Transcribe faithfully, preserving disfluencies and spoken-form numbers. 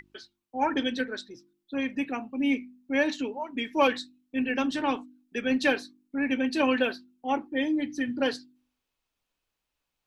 or debenture trustees. So if the company fails to or defaults in redemption of debentures to the debenture holders or paying its interest